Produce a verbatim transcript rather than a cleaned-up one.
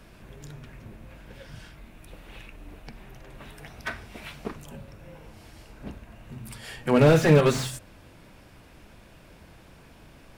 And one other thing that was